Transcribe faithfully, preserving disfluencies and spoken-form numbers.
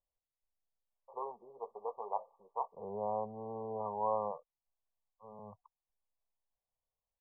دوري انجليزي بس دلوقتي ما بيلعبش فيه صح؟ يعني هو مم،